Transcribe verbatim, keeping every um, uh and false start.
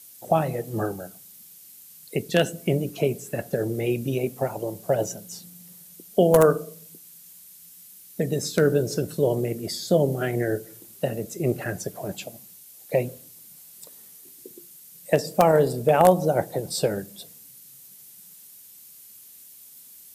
quiet murmur. It just indicates that there may be a problem present, or the disturbance in flow may be so minor that it's inconsequential, okay? As far as valves are concerned,